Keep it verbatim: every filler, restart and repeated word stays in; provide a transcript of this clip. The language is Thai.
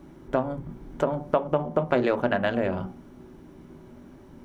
ต้องต้องต้องต้องต้องไปเร็วขนาดนั้นเลยเหรอ